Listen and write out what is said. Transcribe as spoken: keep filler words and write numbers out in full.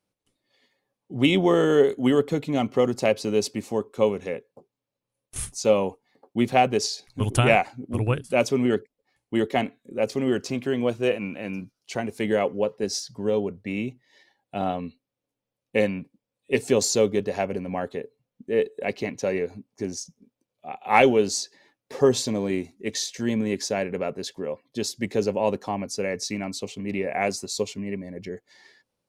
We were we were cooking on prototypes of this before COVID hit. So we've had this little time, yeah, little ways. That's when we were we were kind of that's when we were tinkering with it and and trying to figure out what this grill would be. Um, and it feels so good to have it in the market. It, I can't tell you, because I was personally extremely excited about this grill just because of all the comments that I had seen on social media as the social media manager.